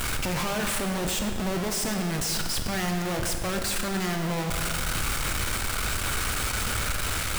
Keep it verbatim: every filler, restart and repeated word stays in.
a heart from which noble sentiments sprang like sparks from an anvil.